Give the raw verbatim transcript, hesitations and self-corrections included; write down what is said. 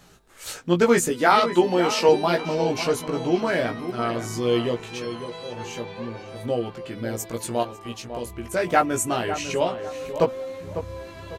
Ну, дивися, я Дивися, думаю, я що думаю, Майк Мелоун щось придумає а, з Йокічем, того, щоб ну, знову-таки не спрацювало двічі поспіль. Це я не знаю, що. Тобто